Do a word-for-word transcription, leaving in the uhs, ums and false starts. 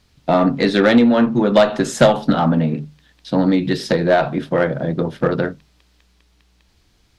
Um, is there anyone who would like to self-nominate? So let me just say that before I, I go further.